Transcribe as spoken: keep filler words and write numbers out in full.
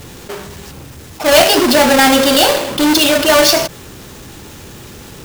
खोए की भुजिया बनाने के लिए किन चीजों की आवश्यकता